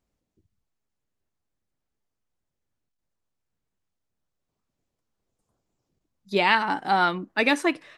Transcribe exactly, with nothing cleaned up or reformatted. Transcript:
Yeah, um, I guess like